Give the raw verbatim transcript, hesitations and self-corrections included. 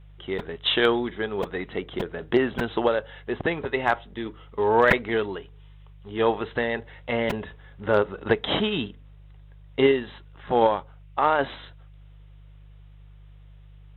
care of their children, whether they take care of their business or whatever. There's things that they have to do regularly. You understand? And the the key is for us